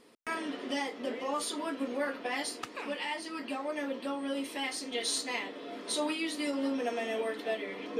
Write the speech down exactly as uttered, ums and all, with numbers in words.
found that the balsa wood would work best, but as it would go in, it would go really fast and just snap. So we used the aluminum and it worked better.